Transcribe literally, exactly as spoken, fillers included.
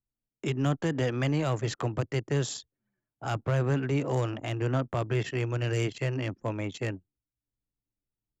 It noted that many of its competitors are privately owned and do not publish remuneration information.